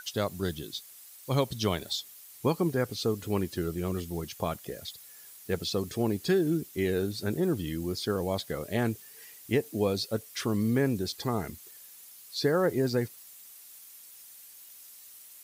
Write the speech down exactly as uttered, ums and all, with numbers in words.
out bridges. We'll hope you join us. Welcome to episode twenty-two of the Owner's Voyage podcast. Episode twenty-two is an interview with Sarah Waskow, and it was a tremendous time. Sarah is a